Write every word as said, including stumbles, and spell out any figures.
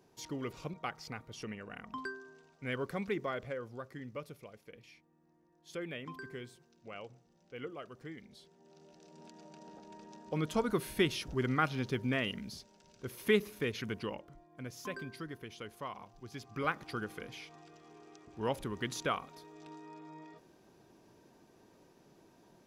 school of humpback snappers swimming around, and they were accompanied by a pair of raccoon butterfly fish, so named because, well, they look like raccoons. On the topic of fish with imaginative names, the fifth fish of the drop, and the second triggerfish so far, was this black triggerfish. We're off to a good start.